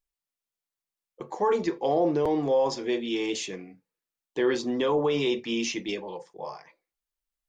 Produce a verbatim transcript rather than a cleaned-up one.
According to all known laws of aviation, there is no way a bee should be able to fly.